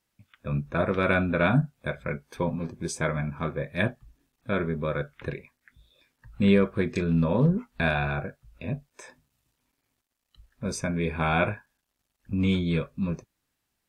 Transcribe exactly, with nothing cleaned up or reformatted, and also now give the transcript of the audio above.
De tar varandra, därför att två multiplicerar med en halv är ett. Då har vi bara tre. nio upphöjt till noll är ett. Och sen vi har nio multiplicerar